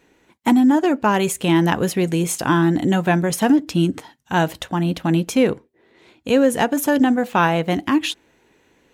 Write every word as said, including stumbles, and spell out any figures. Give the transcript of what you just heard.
and another body scan that was released on November seventeenth of twenty twenty-two. It was episode number five, and actually